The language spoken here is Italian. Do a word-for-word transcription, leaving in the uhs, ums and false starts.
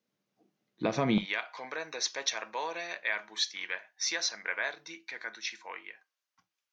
La famiglia comprende specie arboree e arbustive, sia sempreverdi che caducifoglie.